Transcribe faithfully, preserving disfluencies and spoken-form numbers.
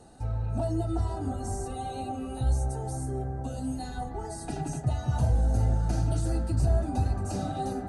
When the mama sang us to sleep, but now we're stressed out. Wish we could turn back time.